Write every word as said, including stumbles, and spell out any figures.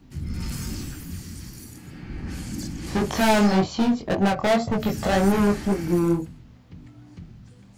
Социальная сеть Одноклассники — страна фигни.